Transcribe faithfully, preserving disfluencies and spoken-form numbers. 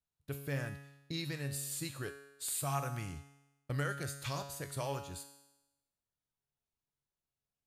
defend, even in secret, sodomy. America's top sexologists